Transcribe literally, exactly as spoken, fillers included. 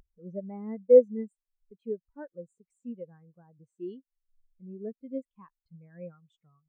It was a mad business, but you have partly succeeded, I am glad to see." And he lifted his cap to Mary Armstrong.